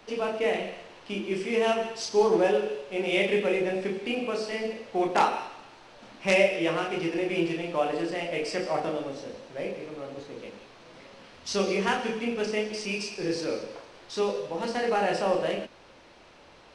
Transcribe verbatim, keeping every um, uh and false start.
की बात क्या है कि if you have score well in A triple E then fifteen percent Kota है यहाँ के जितने भी इंजीनियरिंग कॉलेजेस हैं accept autonomous, right, if I am not mistaken. So you have fifteen percent seats reserve. सो बहुत सारे बार ऐसा होता है